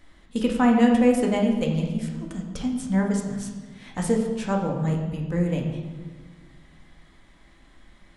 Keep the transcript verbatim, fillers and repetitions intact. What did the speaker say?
He could find no trace of anything, yet he felt a tense nervousness, as if trouble might be brooding.